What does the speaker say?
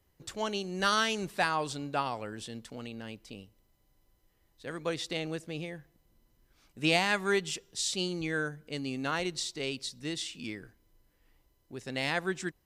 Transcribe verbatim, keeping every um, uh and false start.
twenty-nine thousand dollars in twenty nineteen. Is everybody staying with me here? The average senior in the United States this year, with an average